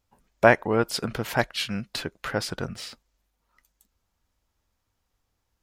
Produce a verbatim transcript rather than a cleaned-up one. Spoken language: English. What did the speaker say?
Backwards imperfection took precedence.